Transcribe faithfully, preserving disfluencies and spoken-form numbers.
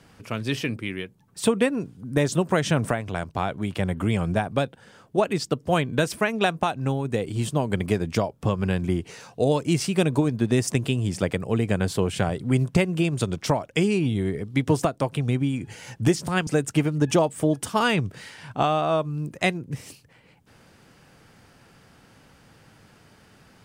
transition period. So then there's no pressure on Frank Lampard. We can agree on that. But what is the point? Does Frank Lampard know that he's not going to get the job permanently? Or is he going to go into this thinking he's like an Ole Gunnar Solskjaer? Win ten games on the trot. Hey, people start talking, maybe this time let's give him the job full time. Um, and...